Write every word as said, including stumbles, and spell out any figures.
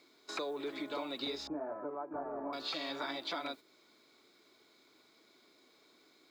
soul if you don't get snapped. Feel like I got one chance, I ain't tryna